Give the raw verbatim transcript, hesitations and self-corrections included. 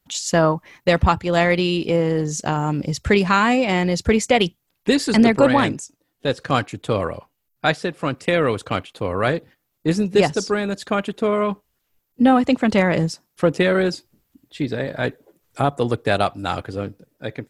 So their popularity is um, is pretty high and is pretty steady. This is and the they're brand good wines. That's Contratoro. I said Frontera is Contratoro, right? Isn't this yes. the brand that's Contratoro? No, I think Frontera is. Frontera is? Jeez, I, I, I'll have to look that up now because I, I can